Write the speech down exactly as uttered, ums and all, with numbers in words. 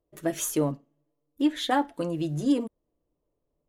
во все. И в шапку-невидимку,